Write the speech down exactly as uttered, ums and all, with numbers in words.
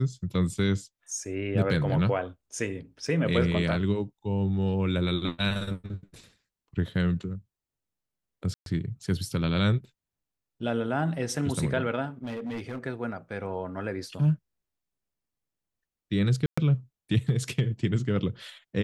partes. Entonces, Sí, a ver, depende, ¿cómo ¿no? cuál. Sí, sí, me puedes Eh, contar. algo como La La Land, por ejemplo. Así, si has visto La La Land, La La Land es el está muy musical, buena. ¿verdad? Me, me dijeron que es buena, pero no la he visto. Ah, tienes que verla. Tienes que, tienes que verla.